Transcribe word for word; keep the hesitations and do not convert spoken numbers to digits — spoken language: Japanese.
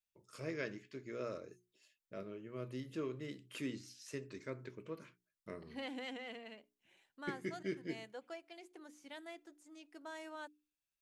海外に行くときは、あの、今まで以上に注意せんといかんってことだ。うん。まあそうですね。どこ行くにしても知らない土地に行く場合は、